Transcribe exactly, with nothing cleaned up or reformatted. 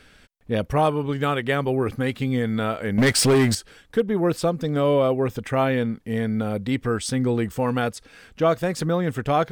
Yeah, probably not a gamble worth making in uh, in mixed leagues. Could be worth something, though, uh, worth a try in, in uh, deeper single league formats. Jock, thanks a million for talking.